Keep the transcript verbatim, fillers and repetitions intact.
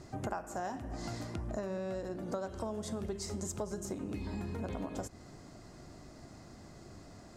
pracę. Dodatkowo musimy być dyspozycyjni. Wiadomo, czas